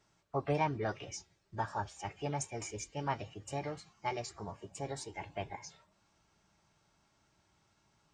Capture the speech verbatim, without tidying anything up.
Opera en bloques, bajo abstracciones del sistema de ficheros tales como ficheros y carpetas.